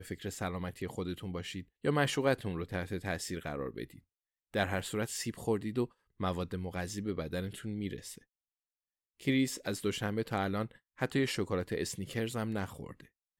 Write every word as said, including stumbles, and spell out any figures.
فکر سلامتی خودتون باشید یا معشوقتون رو تحت تاثیر قرار بدید. در هر صورت سیب خوردید و مواد مغذی به بدنتون میرسه. کریس از دوشنبه تا الان حتی یه شکلات اسنیکرز هم نخورده.